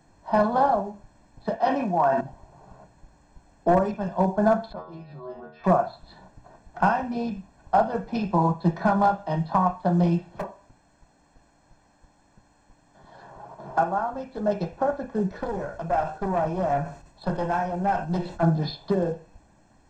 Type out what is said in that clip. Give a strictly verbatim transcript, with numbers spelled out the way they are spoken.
hello to anyone, or even open up so easily with trust. I need other people to come up and talk to me. Allow me to make it perfectly clear about who I am so that I am not misunderstood